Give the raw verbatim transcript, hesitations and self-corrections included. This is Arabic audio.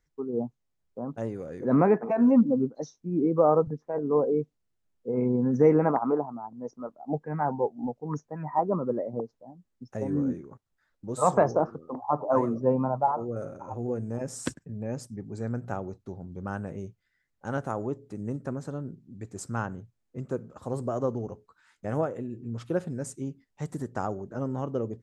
تقول ايه، فاهم؟ ايوه ايوه. لما اجي اتكلم ما بيبقاش فيه ايه بقى ردة فعل اللي هو ايه، إيه زي اللي انا بعملها مع الناس. ما ببقى ممكن انا ب- بكون مستني حاجه ما بلاقيهاش، فاهم؟ ايوه مستني ايوه. بص رافع هو، سقف الطموحات قوي ايوه، زي ما انا بعمل هو مع هو الناس. الناس الناس بيبقوا زي ما انت عودتهم. بمعنى ايه؟ انا اتعودت ان انت مثلا بتسمعني، انت خلاص بقى ده دورك. يعني هو المشكله في الناس ايه؟ حته التعود. انا النهارده لو جبت